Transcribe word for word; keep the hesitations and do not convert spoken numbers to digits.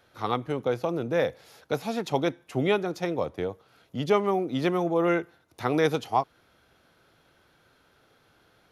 강한 표현까지 썼는데 그러니까 사실 저게 종이 한 장 차이인 것 같아요. 이재명, 이재명 후보를 당내에서 정확